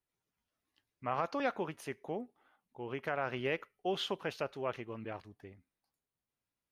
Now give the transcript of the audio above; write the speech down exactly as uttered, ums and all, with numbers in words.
Maratoia korritzeko, korrikalariek oso prestatuak egon behar dute.